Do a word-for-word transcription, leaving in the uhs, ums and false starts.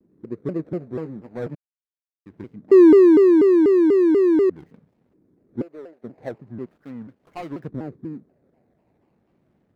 The defendant could bring the life is taking the extreme cargo capacity